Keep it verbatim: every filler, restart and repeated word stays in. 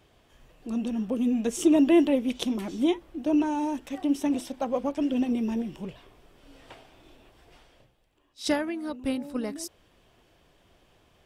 Gondona mbonina da singa ndrendra wiki mami dona kakimsangisa tababa kan dona ni mami bula. Sharing her painful experience